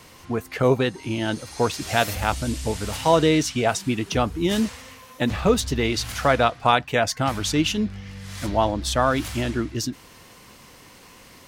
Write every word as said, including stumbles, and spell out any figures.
with COVID. And of course, it had to happen over the holidays. He asked me to jump in and host today's TriDot podcast conversation. And while I'm sorry Andrew isn't